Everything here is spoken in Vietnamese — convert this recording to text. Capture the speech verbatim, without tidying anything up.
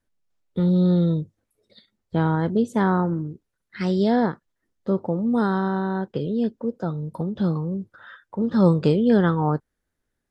Ừ, trời biết sao không? Hay á, tôi cũng ờ, kiểu như cuối tuần cũng thường cũng thường kiểu như là ngồi